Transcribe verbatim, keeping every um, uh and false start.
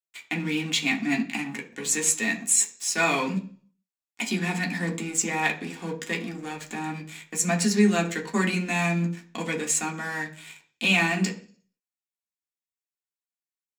and re-enchantment and resistance. So if you haven't heard these yet, we hope that you love them as much as we loved recording them over the summer. And